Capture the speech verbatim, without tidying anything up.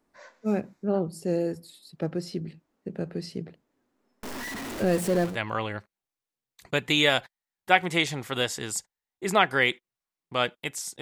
Ouais, non, c'est c'est pas possible. C'est pas possible. Ouais, c'est la... them earlier. But the uh, documentation for this is is not great, but it's